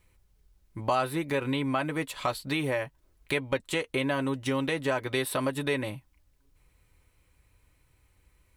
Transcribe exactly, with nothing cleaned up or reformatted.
ਬਾਜ਼ੀਗਰਨੀ ਮਨ ਵਿਚ ਹੱਸਦੀ ਹੈ ਕਿ ਬੱਚੇ ਇਨ੍ਹਾਂ ਨੂੰ ਜਿਊਂਦੇ ਜਾਗਦੇ ਸਮਝਦੇ ਨੇ.